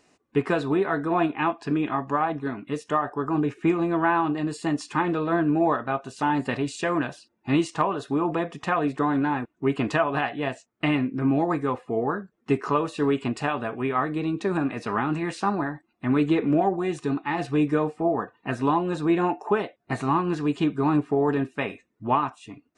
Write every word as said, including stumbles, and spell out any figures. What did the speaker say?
Because we are going out to meet our bridegroom. It's dark. We're going to be feeling around, in a sense, trying to learn more about the signs that he's shown us. And he's told us we'll be able to tell he's drawing nigh. We can tell that, yes. And the more we go forward, the closer we can tell that we are getting to him. It's around here somewhere. And we get more wisdom as we go forward. As long as we don't quit. As long as we keep going forward in faith. Watching.